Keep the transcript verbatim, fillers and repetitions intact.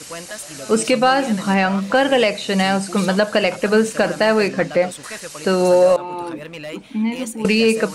उसके पास भयंकर कलेक्शन है, उसको मतलब कलेक्टिबल्स करता है वो इकट्ठे, तो पूरी एक